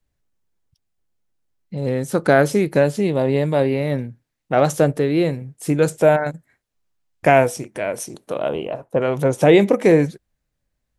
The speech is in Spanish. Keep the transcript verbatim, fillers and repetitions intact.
Eso casi, casi, va bien, va bien, va bastante bien. Sí lo está, casi, casi todavía, pero, pero está bien porque